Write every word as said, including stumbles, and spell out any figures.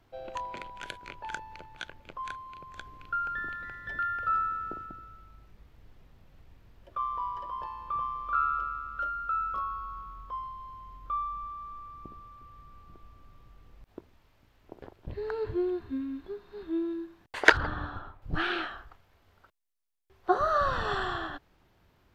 Wow. Oh.